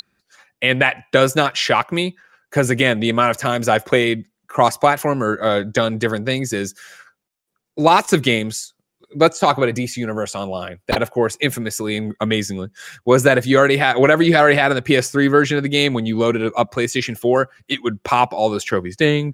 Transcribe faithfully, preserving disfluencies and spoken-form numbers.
And that does not shock me because, again, the amount of times I've played cross-platform or uh, done different things is lots of games. Let's talk about a D C Universe Online. That, of course, infamously and amazingly, was that if you already had whatever you already had in the P S three version of the game, when you loaded up PlayStation four, it would pop all those trophies. Ding,